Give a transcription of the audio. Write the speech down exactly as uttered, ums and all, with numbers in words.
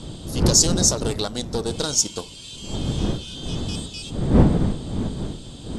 Modificaciones al reglamento de tránsito.